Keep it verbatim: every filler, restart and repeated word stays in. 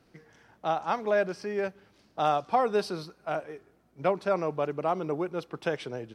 Uh, I'm glad to see you. Uh, part of this is, uh, don't tell nobody, but I'm in the Witness Protection Agency.